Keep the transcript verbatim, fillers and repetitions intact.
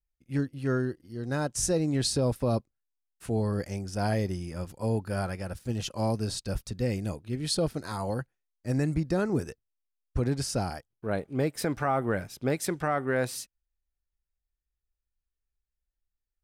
you're you're you're not setting yourself up for anxiety of, oh God, I got to finish all this stuff today. No, give yourself an hour and then be done with it. Put it aside. Right. Make some progress. Make some progress.